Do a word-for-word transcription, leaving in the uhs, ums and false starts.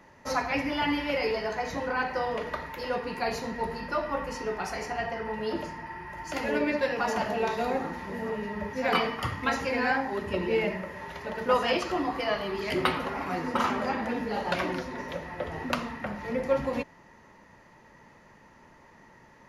Lo sacáis de la nevera y le dejáis un rato y lo picáis un poquito, porque si lo pasáis a la Thermomix, se lo meto en el congelador. Mira, más que nada, uy, qué bien. ¿Lo veis cómo queda de bien?